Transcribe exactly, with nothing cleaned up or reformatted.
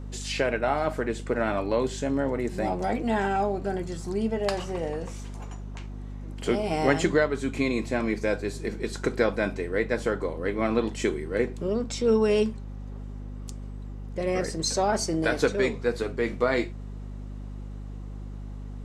shut it off or just put it on a low simmer? What do you think? Well, right now we're going to just leave it as is. So and why don't you grab a zucchini and tell me if that is if it's cooked al dente, right? That's our goal, right? We want a little chewy, right? A little chewy. Gotta have right. some sauce in there. That's a too. big. That's a big bite.